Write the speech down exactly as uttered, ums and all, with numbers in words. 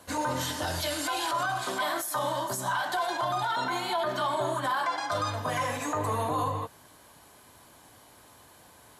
That can be hard and so, 'cause I don't wanna be alone. I don't know where you go.